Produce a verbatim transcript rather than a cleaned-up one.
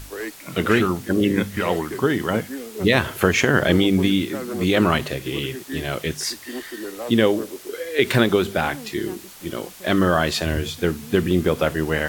Agree. Sure, I mean, y'all would agree, right? Yeah, for sure. I mean, the the M R I technique, you know, it's, you know, it kind of goes back to, you know, M R I centers. They're they're being built everywhere.